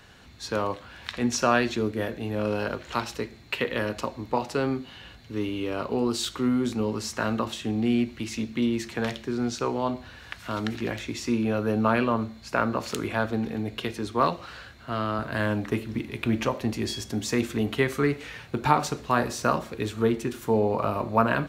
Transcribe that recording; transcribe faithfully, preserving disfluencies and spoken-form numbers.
So inside you'll get, you know, the plastic kit, uh, top and bottom, the uh, all the screws and all the standoffs you need, P C Bs, connectors and so on. Um, you can actually see, you know, the nylon standoffs that we have in, in the kit as well. Uh, and they can be, it can be dropped into your system safely and carefully. The power supply itself is rated for uh, one amp,